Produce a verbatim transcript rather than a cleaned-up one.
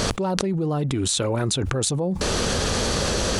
"Gladly will I do so," answered Percival.